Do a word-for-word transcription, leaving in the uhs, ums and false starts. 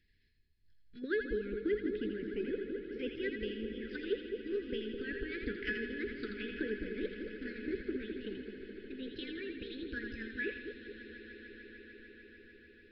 মই বৰকৈ সুখী হৈছিলোঁ যেতিয়া বেংক বিষয়াই মোক বেংকৰ পৰা টকা উলিওৱাত সহায় কৰিবলৈ মাজত সোমাইছিল। যেতিয়া মই বেংক বন্ধ হোৱাৰ